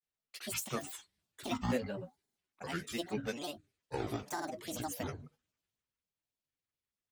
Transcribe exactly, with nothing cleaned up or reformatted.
Christophe Clapper a été condamné à vingt ans de prison ferme.